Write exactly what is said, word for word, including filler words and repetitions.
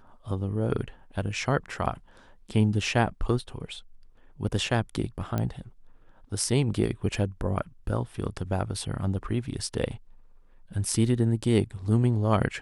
of the road, at a sharp trot, came the Shap post-horse, with the Shap gig behind him, the same gig which had brought Belfield to Vavasor on the previous day, and seated in the gig, looming large,